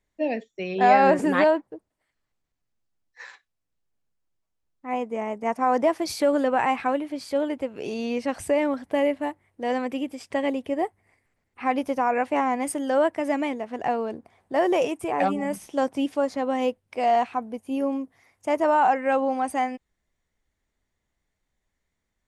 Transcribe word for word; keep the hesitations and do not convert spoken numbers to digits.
بس هي اه معايا. بالظبط. عادي عادي، هتعوضيها في الشغل بقى. حاولي في الشغل تبقي شخصية مختلفة، لو لما تيجي تشتغلي كده حاولي تتعرفي على ناس اللي هو كزمالة في الأول. لو لقيتي عادي اه ناس لطيفة شبهك آه، حبيتيهم، ساعتها بقى قربوا مثلا.